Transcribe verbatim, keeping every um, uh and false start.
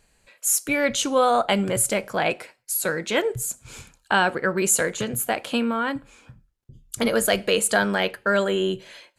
spiritual and mystic like surgence, uh, or resurgence that came on. And it was like based on like early